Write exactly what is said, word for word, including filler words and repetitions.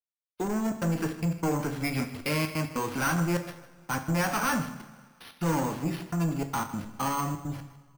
und damit das Intro und das Video endlos lang wird, fangen wir einfach an. So, wie fangen wir an? Ähm,